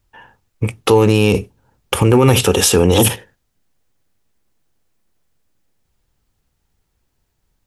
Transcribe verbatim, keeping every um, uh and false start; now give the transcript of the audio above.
本当に、とんでもない人ですよね。